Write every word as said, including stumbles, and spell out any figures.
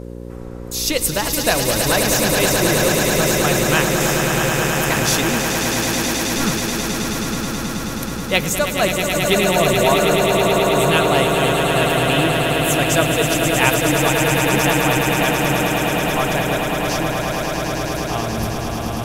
Shit, so that's what that was. Legacy basically customize Max. Kind of shitty. Yeah, because stuff like getting a lot of water is not like a need. It's like something that's just absolutely like,